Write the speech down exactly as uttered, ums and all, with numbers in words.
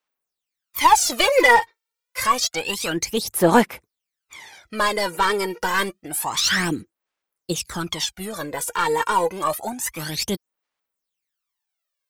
»Verschwinde«, kreischte ich und wich zurück. Meine Wangen brannten vor Scham. Ich konnte spüren, dass alle Augen auf uns gerichtet